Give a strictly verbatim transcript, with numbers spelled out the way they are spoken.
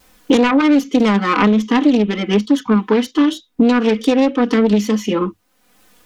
El agua destilada, al estar libre de estos compuestos, no requiere potabilización.